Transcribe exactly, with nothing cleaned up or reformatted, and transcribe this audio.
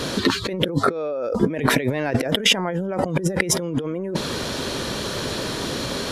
pentru că merg frecvent la teatru și am ajuns la concluzia că este un domeniu